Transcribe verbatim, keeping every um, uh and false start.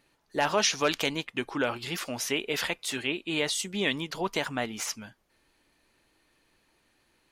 La roche volcanique de couleur gris foncé est fracturée et a subi un hydrothermalisme.